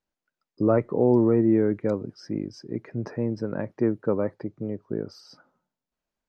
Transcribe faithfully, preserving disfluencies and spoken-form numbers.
Like all radio galaxies, it contains an active galactic nucleus.